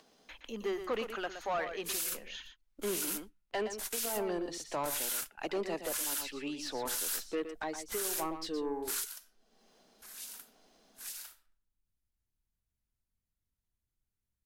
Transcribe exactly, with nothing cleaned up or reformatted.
in the curricula for engineers. Mm-hmm. And if I'm a startup, I don't have that much resources, but I still want to